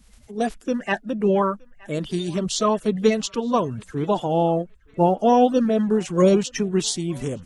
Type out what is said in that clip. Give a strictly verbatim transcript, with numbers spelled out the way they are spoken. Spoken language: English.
left them at the door, and he himself advanced alone through the hall, while all the members rose to receive him.